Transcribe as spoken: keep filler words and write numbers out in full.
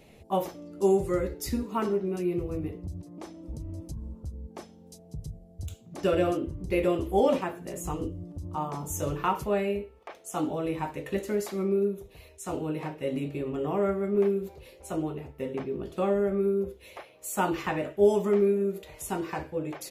of over two hundred million women. They don't, they don't all have this. Some are sewn halfway, some only have their clitoris removed, some only have their labia minora removed, some only have their labia majora removed, some have it all removed, some have only two